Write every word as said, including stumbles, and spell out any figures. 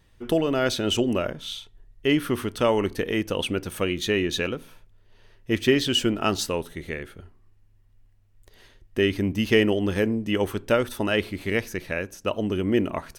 tollenaars en zondaars even vertrouwelijk te eten als met de Farizeeën zelf, heeft Jezus hun aanstoot gegeven. Tegen diegenen onder hen die overtuigd van eigen gerechtigheid de anderen minacht